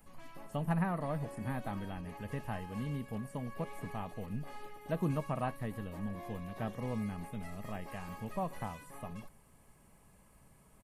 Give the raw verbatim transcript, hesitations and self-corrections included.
สองพันห้าร้อยหกสิบห้า ตามเวลาในประเทศไทยวันนี้มีผมทรงพจน์สุภาผลและคุณนพรัตน์ชัยเฉลิมมงคลนะครับร่วมนำเสนอรายการหัวข้อข่าวสำคัญ